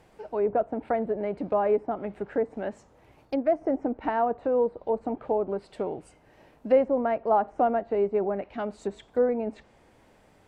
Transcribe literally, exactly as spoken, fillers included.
or you've got some friends that need to buy you something for Christmas, invest in some power tools or some cordless tools. These will make life so much easier when it comes to screwing in